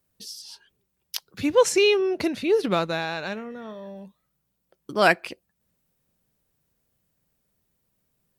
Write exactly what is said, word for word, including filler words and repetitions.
People seem confused about that. I don't know. Look,